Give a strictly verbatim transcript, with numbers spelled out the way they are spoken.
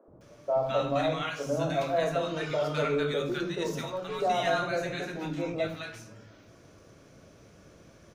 का परिमाण सदैव ऐसा होता है कि उस तरंग का विरोध करते हैं, जिससे उत्पन्न होती है यहाँ वैसे कैसे तो चुंबकीय फ्लक्स